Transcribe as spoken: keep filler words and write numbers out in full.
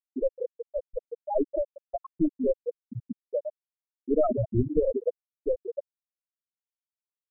Oder